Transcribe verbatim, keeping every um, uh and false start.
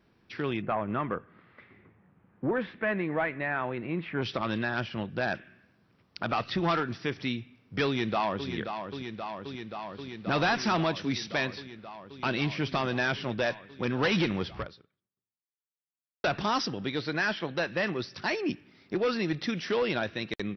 trillion dollar number. We're spending right now in interest on the national debt about two hundred fifty billion dollars a year. Now that's how much we spent on interest on the national debt when Reagan was president. Is that possible? Because the national debt then was tiny. It wasn't even two trillion dollars, I think, in